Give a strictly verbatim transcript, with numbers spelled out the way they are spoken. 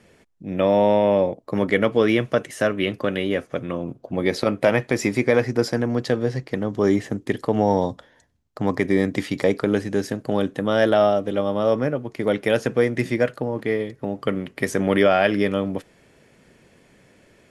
no, como que no podía empatizar bien con ellas, pues no, como que son tan específicas las situaciones muchas veces que no podía sentir como, como que te identificáis con la situación, como el tema de la, de la mamá de Homero, porque cualquiera se puede identificar como que, como con que se murió a alguien o algo.